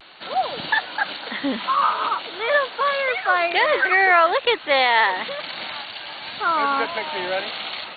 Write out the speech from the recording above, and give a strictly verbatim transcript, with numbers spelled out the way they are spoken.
Little firefighter. Good girl. Look at that. Let's get a picture. You ready?